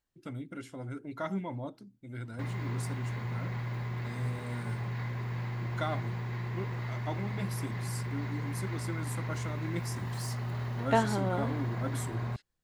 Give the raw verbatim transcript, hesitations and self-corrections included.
também, para te falar, a verdade. Um carro e uma moto, na verdade, eu gostaria de comprar. É, o carro, a- alguma Mercedes. Eu, eu não sei você, mas eu sou apaixonado em Mercedes. Eu acho assim, um Aham. carro absurdo.